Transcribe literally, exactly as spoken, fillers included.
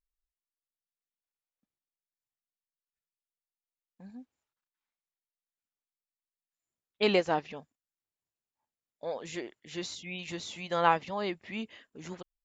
Mhm. Et les avions. On- je, je suis, je suis dans l'avion et puis j'ouvre